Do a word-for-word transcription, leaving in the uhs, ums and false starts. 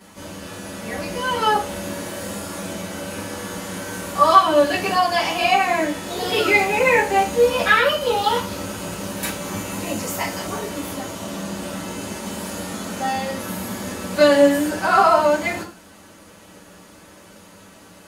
Here we go. Oh, look at all that hair. Look at your hair, Becky. I did. Okay, just set that one. Buzz. Buzz. Oh, they're